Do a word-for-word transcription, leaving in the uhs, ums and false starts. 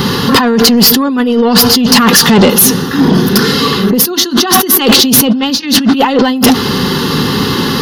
power to restore money lost through tax credits. The Social Justice Secretary said measures would be outlined